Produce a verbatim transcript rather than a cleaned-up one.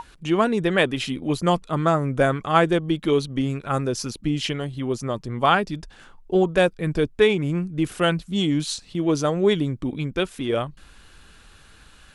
Giovanni de' Medici was not among them either because, being under suspicion, he was not invited, or that, entertaining different views, he was unwilling to interfere.